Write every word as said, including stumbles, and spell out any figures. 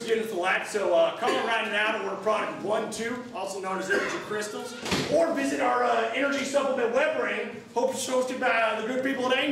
Units of light, so uh, come around now to order product one two, also known as energy crystals, or visit our uh, energy supplement web ring, hosted by uh, the good people at Angel.